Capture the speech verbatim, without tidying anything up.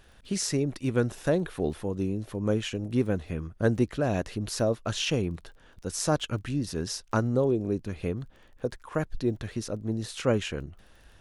He seemed even thankful for the information given him, and declared himself ashamed that such abuses, unknowingly to him, had crept into his administration.